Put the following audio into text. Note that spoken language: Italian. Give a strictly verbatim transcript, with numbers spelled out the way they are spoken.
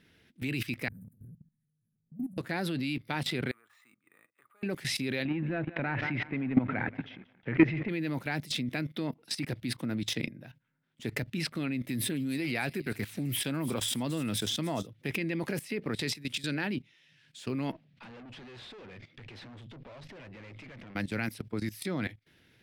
verificare. In questo caso di pace irreversibile è quello che si realizza tra sistemi democratici, perché i sistemi democratici intanto si capiscono a vicenda, cioè capiscono le intenzioni gli uni degli altri perché funzionano grosso modo nello stesso modo, perché in democrazia i processi decisionali sono alla luce del sole, perché sono sottoposti alla dialettica tra maggioranza e opposizione.